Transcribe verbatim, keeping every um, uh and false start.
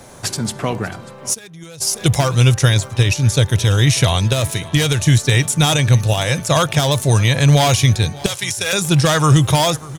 program, said U S Department of Transportation Secretary Sean Duffy. The other two states not in compliance are California and Washington. Duffy says the driver who caused